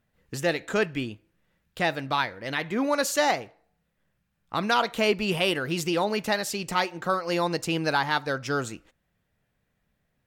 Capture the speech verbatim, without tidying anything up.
is that it could be Kevin Byard. And I do want to say, I'm not a K B hater. He's the only Tennessee Titan currently on the team that I have their jersey.